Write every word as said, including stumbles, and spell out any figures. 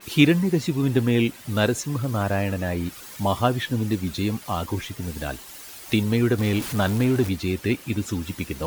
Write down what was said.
ഹിരണ്യകശിപുവിന്റെ മേൽ നരസിംഹനാരായണനായി മഹാവിഷ്ണുവിന്റെ വിജയം ആഘോഷിക്കുന്നതിനാൽ തിന്മയുടെ മേൽ നന്മയുടെ വിജയത്തെ ഇത് സൂചിപ്പിക്കുന്നു.